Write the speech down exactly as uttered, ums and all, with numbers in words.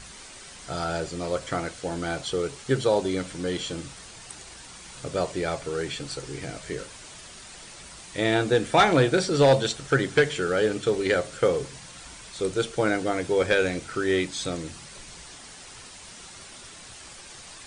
uh, as an electronic format, so it gives all the information about the operations that we have here. And then finally, this is all just a pretty picture, right, until we have code. So at this point I'm going to go ahead and create some